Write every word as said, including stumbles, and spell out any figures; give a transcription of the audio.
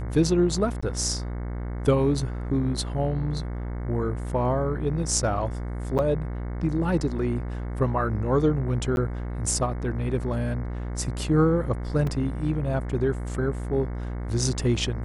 visitors left us. Those whose homes were far in the south fled delightedly from our northern winter and sought their native land, secure of plenty even after their fearful visitation